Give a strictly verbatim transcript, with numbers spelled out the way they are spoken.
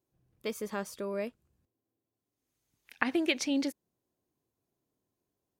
This is her story. I think it changes